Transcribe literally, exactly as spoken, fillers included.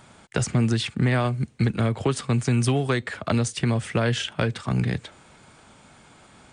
dass man sich mehr mit einer größeren Sensorik an das Thema Fleisch halt rangeht.